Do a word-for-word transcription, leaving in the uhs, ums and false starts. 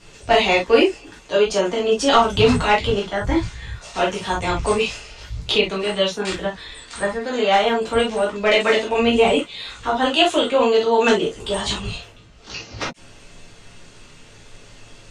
पर है कोई। तो अभी चलते हैं नीचे और गेहूँ काट के लेके आते हैं और दिखाते हैं आपको भी खेतों के दर्शन की तरह। वैसे तो ले आए हम थोड़े बहुत, बड़े बड़े तो मम्मी ले आई, अब हल्के फुल्के होंगे तो वो मैं ले के आ जाऊँगी।